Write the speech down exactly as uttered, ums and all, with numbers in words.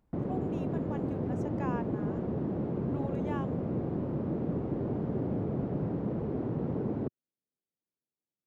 พรุ่งนี้เป็นวันหยุดราชการนะรู้หรือยัง